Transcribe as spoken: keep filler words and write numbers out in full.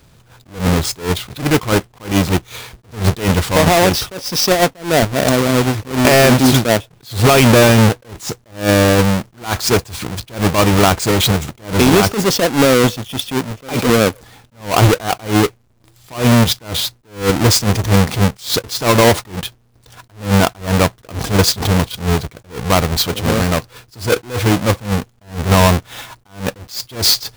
liminal state, which you can do quite quite easily. But there's a danger from. So how what's, what's the setup on that? How, how do you um, that? So it's lying down. It's um, relaxative, it's general body relaxation. It's you just do the set layers. It's just shooting from the world. No, I, I I find that uh, listening to things can start off good, and then I end up I'm listening too much to music rather than switching my brain off. So it's literally nothing going on, and it's just